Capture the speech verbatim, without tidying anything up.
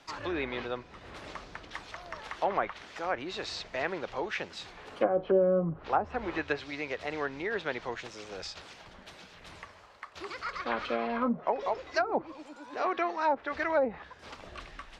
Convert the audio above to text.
completely immune to them. Oh my god, he's just spamming the potions. Catch him. Last time we did this, we didn't get anywhere near as many potions as this. Catch him. Oh, oh, no! No, don't laugh, don't get away.